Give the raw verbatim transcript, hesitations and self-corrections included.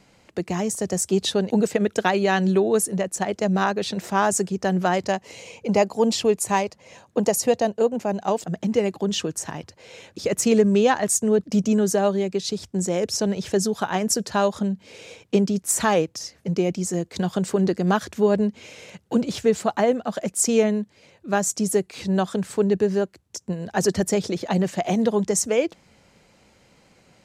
begeistert. Das geht schon ungefähr mit drei Jahren los. In der Zeit der magischen Phase geht dann weiter in der Grundschulzeit. Und das hört dann irgendwann auf am Ende der Grundschulzeit. Ich erzähle mehr als nur die Dinosauriergeschichten selbst, sondern ich versuche einzutauchen in die Zeit, in der diese Knochenfunde gemacht wurden. Und ich will vor allem auch erzählen, was diese Knochenfunde bewirkten. Also tatsächlich eine Veränderung des Weltbildes.